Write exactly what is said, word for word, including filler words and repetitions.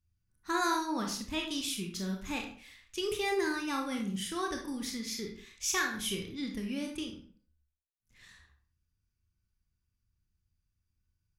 Hello， 我是 Peggy 许哲佩。今天呢，要为你说的故事是《下雪日的约定》。